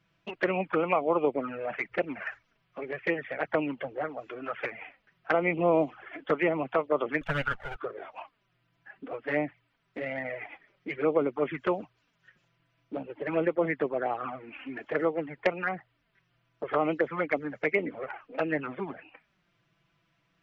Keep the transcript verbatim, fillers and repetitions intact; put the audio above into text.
Tenemos un problema gordo con las cisternas, porque es que se gasta un montón de agua, entonces no sé. Ahora mismo, estos días hemos estado cuatrocientos metros cúbicos de agua. Entonces, eh, y luego el depósito, donde tenemos el depósito para meterlo con cisternas, pues solamente suben camiones pequeños, grandes no suben.